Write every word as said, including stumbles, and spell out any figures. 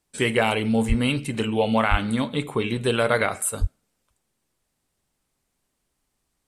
Spiegare i movimenti dell'uomo ragno e quelli della ragazza.